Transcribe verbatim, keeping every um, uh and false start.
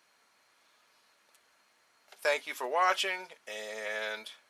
Thank you for watching, and